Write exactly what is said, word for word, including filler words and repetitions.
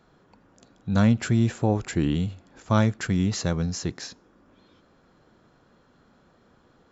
nine three four three five three seven six